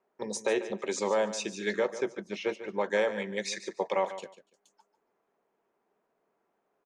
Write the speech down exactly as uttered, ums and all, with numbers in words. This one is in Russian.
Мы настоятельно призываем все делегации поддержать предлагаемые Мексикой поправки.